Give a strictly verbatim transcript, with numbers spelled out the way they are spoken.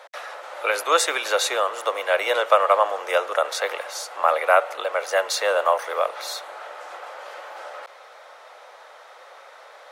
Les dues civilitzacions dominarien el panorama mundial durant segles, malgrat l'emergència de nous rivals.